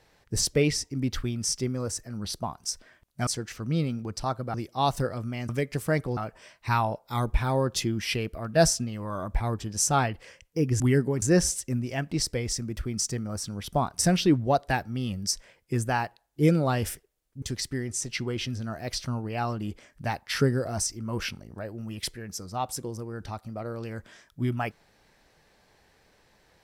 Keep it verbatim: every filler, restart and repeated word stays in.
the space in between stimulus and response. Now, Search for Meaning would talk about the author of Man, Viktor Frankl, about how our power to shape our destiny or our power to decide ex- we are going to exist in the empty space in between stimulus and response. Essentially, what that means is that in life, to experience situations in our external reality that trigger us emotionally, right? When we experience those obstacles that we were talking about earlier, we might